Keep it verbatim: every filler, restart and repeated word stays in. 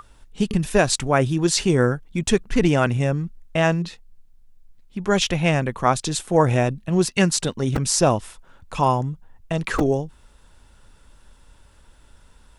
He confessed why he was here, you took pity on him, and—" He brushed a hand across his forehead and was instantly himself, calm and cool.